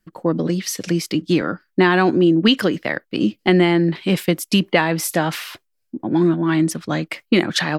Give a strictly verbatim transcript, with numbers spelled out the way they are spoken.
core beliefs at least a year. Now, I don't mean weekly therapy. And then if it's deep dive stuff along the lines of like, you know, child